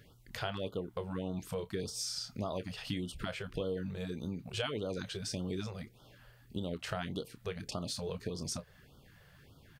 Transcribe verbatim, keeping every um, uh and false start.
kind of like a, a roam focus, not like a huge pressure player in mid. And Xiao Zhao is actually the same way. He doesn't like, you know, try and get like a ton of solo kills and stuff.